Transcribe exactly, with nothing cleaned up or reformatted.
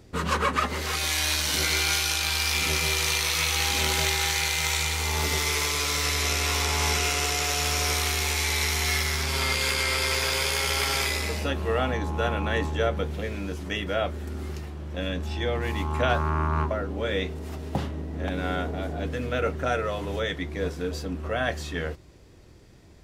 Looks like Veronica's done a nice job of cleaning this babe up, and she already cut part way, and uh, I, I didn't let her cut it all the way because there's some cracks here.